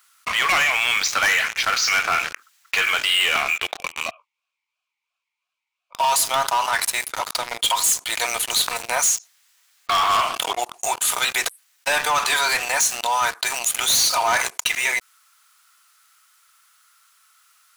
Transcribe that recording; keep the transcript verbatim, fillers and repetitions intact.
بيقولوا عليه عموما مستريح، مش عارف سمعت عن الكلمة دي عندكم ولا لأ؟ اه سمعت عنها كتير، أكتر من شخص بيلم فلوس من الناس. اه وفي البداية بيقعد يغري الناس إن هو هيديهم فلوس أو عائد كبير